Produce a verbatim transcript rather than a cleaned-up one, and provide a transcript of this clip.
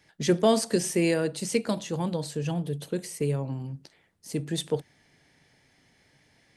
Je pense que c'est, euh, tu sais, quand tu rentres dans ce genre de truc, c'est euh, c'est plus pour